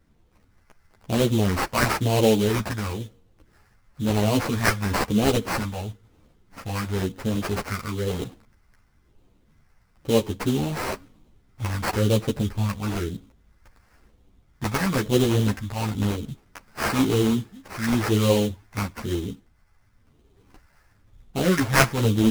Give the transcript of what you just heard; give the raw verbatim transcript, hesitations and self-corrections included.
That is my spice model ready to go. And then I also have the schematic symbol for the transistor array. Pull up the tools and start up the component wizard. Begin by putting in the component name, C A three zero one three. I already have one of these